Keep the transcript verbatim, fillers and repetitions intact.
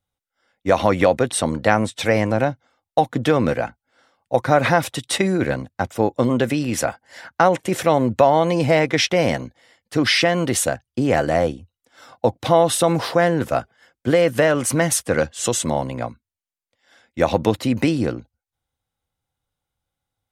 Jag har jobbat som danstränare och dömare och har haft turen att få undervisa allt ifrån barn i Hägersten till kändisar i L A och par som själva blev världsmästare så småningom. Jag har bott i bil